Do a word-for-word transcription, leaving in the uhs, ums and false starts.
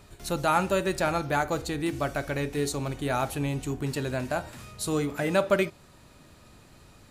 So దాంతో అయితే channel back వచ్చేది, బట్ అక్కడైతే సో మనకి ఆప్షన్ ఏం చూపించలేదంట. సో అయినప్పటికీ